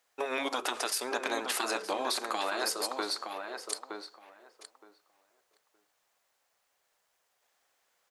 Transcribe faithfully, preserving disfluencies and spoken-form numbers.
Não muda tanto assim, dependendo de fazer dó, picolé, essas coisas.